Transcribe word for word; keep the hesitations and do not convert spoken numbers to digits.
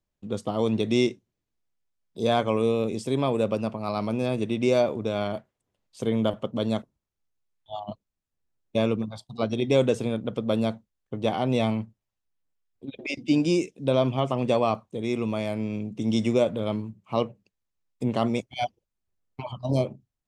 Udah setahun. Jadi ya kalau istri mah udah banyak pengalamannya. Jadi dia udah sering dapat banyak uh, ya lumayan expert lah. Jadi dia udah sering dapat banyak kerjaan yang lebih tinggi dalam hal tanggung jawab. Jadi lumayan tinggi juga dalam hal incoming.